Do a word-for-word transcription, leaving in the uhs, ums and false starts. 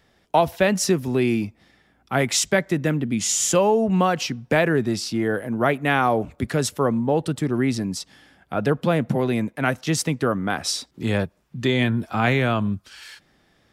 Offensively, I expected them to be so much better this year. And right now, because for a multitude of reasons, uh, they're playing poorly. And, and I just think they're a mess. Yeah, Dan, I um,